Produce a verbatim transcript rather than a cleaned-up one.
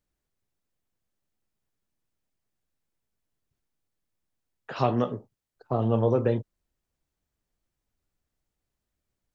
Karna, karnavala denk